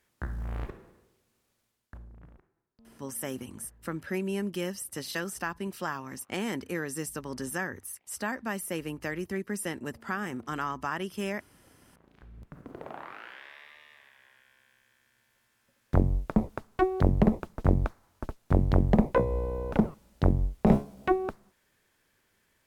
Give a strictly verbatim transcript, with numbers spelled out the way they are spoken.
Savings. From premium gifts to show-stopping flowers and irresistible desserts. Start by saving thirty-three percent with Prime on all body care.